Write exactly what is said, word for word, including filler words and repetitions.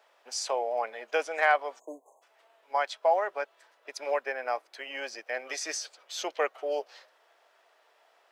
and so on. It doesn't have a much power, but it's more than enough to use it, and this is super cool.